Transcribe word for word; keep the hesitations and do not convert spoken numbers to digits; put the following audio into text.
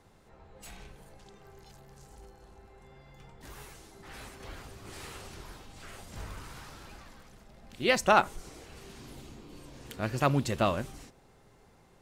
Y ya está. La verdad es que está muy chetado, ¿eh?